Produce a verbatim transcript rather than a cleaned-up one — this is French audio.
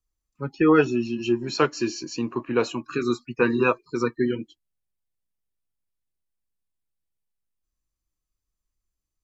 Ok, ouais, j'ai j'ai- j'ai vu ça, que c'est c'est- c'est une population très hospitalière, très accueillante.